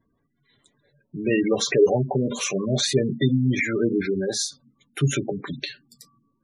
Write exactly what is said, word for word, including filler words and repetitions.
Mais lorsqu'elle rencontre son ancienne ennemie jurée de jeunesse, tout se complique.